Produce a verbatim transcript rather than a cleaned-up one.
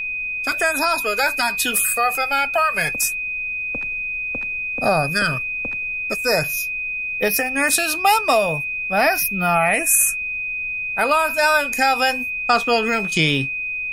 Sometimes Hospital, that's not too far from my apartment. Oh, no. What's this? It's a nurse's memo. That's nice. I lost Alan Calvin Hospital room key.